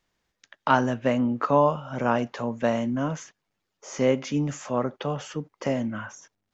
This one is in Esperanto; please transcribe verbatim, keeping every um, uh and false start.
Al venko rajto venas, se ĝin forto subtenas.